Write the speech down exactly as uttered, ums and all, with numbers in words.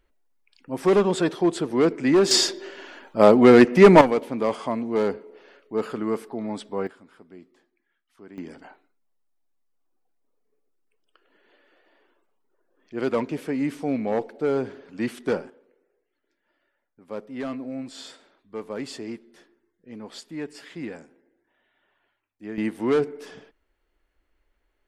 Maar voordat ons uit God se woord lees, uh, oor die tema wat vandag gaan oor, oor geloof, kom ons buig in gebed voor die Here. Here, dankie vir u volmaakte liefde, wat u aan ons bewys het, en nog steeds gee, deur die woord